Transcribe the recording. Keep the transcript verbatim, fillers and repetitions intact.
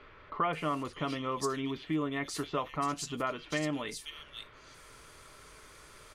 crush on was coming over and he was feeling extra self-conscious about his family.